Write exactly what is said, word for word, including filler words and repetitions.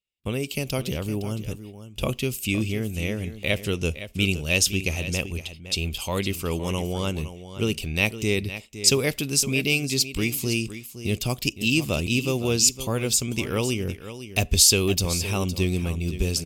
Well, no, you can't talk well, to everyone, talk to but everyone, talk to a few talk here and there. And, and after the after meeting the last meeting week, I had met with met James Hardy for a one-on-one and really connected. really connected. So after this so meeting, after this just meeting, briefly, just briefly, you know, talk to you know, Eva. Talk to Eva. Eva was Eva part of some of the earlier, earlier episodes, episodes on how I'm doing in my new business.